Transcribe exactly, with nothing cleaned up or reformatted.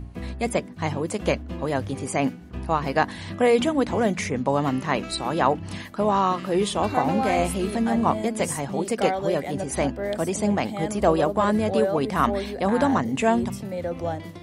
一直係好積極，好有建設性。佢話係噶，佢哋將會討論全部嘅問題，所有。佢話佢所講嘅氣氛音樂一直係好積極，好有建設性。嗰啲聲明佢知道有關呢一啲會談，有好多文章。